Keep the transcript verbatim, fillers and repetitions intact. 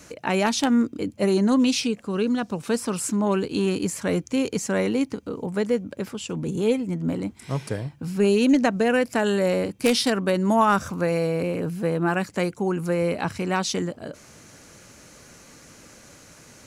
היה שם, ראיינו מישהי, קוראים לה פרופסור שמאל, היא ישראלית, ישראלית, עובדת איפשהו בייל, נדמה לי. אוקיי. והיא מדברת על קשר בין מוח ו, ומערכת העיכול ואכילה של...